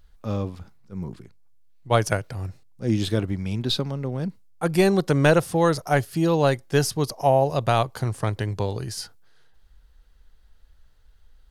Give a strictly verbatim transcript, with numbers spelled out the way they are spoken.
of the movie. Why is that, Don? Well, you just got to be mean to someone to win? Again, with the metaphors, I feel like this was all about confronting bullies.